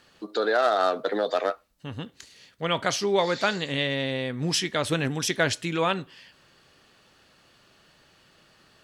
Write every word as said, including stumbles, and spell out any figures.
produktorea bermeotarra. Uh-huh. Bueno, kasu hauetan, e, musika, zuenez, musika estiloan,